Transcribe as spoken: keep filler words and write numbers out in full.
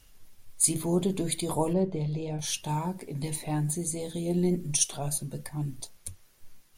Sie wurde durch die Rolle der Lea Stark in der Fernsehserie "Lindenstraße" bekannt.